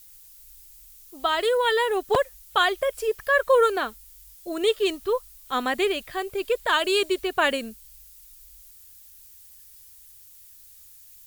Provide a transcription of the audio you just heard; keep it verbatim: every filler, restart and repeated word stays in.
বাড়িওয়ালার ওপর পাল্টা চিৎকার করো না। উনি কিন্তু আমাদের এখান থেকে তাড়িয়ে দিতে পারেন।